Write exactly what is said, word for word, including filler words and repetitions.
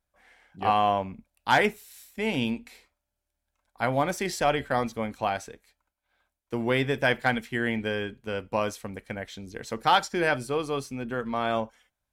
Yep. Um, I think I want to say Saudi Crown's going classic. The way that I'm kind of hearing the the buzz from the connections there. So Cox could have Zozos in the dirt mile.